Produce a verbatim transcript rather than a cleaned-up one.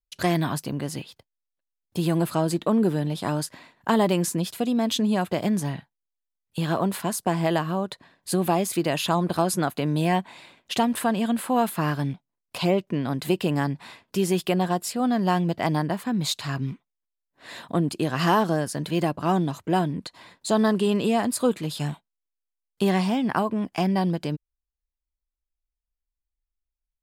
Strähne aus dem Gesicht. Die junge Frau sieht ungewöhnlich aus, allerdings nicht für die Menschen hier auf der Insel. Ihre unfassbar helle Haut, so weiß wie der Schaum draußen auf dem Meer, stammt von ihren Vorfahren, Kelten und Wikingern, die sich generationenlang miteinander vermischt haben. Und ihre Haare sind weder braun noch blond, sondern gehen eher ins Rötliche. Ihre hellen Augen ändern mit dem